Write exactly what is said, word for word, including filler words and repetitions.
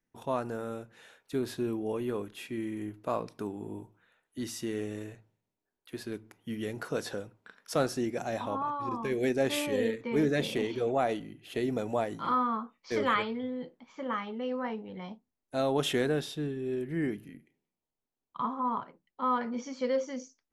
话呢，就是我有去报读一些就是语言课程，算是一个爱好吧。就是对，哦，我也在对学，我也在对对，学一个外语，学一门外语。哦，是对，我哪一是哪一类外语嘞？呃，我学的是日语。哦哦，你是学的是